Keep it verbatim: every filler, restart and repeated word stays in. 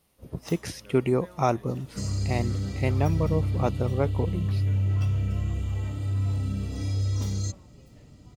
Six studio albums and a number of other recordings.